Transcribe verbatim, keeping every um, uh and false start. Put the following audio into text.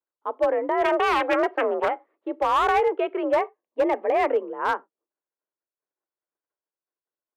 அப்போ ரெண்டாயிரம் தான் ஆகும்னு சொன்னீங்க, இப்போ ஆறாயிரம் கேக்குறீங்க. என்ன விளையாடுறீங்களா?